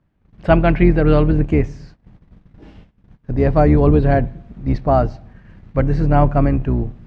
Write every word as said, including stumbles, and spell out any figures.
Some countries that was always the case, that the F I U always had these powers, but this is now coming to